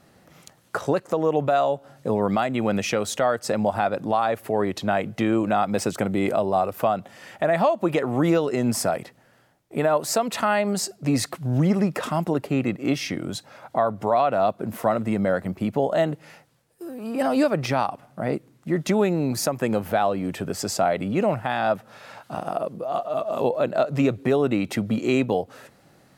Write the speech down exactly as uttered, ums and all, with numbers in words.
Click the little bell. It will remind you when the show starts, and we'll have it live for you tonight. Do not miss it. It's going to be a lot of fun. And I hope we get real insight. You know, sometimes these really complicated issues are brought up in front of the American people, and, you know, you have a job, right? You're doing something of value to the society. You don't have uh, uh, uh, uh, the ability to be able